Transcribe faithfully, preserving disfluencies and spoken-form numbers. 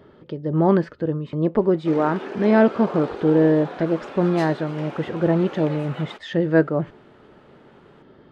takie demony, z którymi się nie pogodziła. No i alkohol, który, tak jak wspomniałaś, on jakoś ogranicza umiejętność trzeźwego